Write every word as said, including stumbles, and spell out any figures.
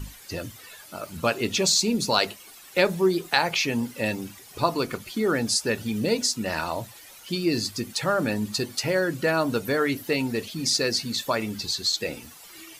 Tim, uh, but it just seems like every action and public appearance that he makes now, he is determined to tear down the very thing that he says he's fighting to sustain.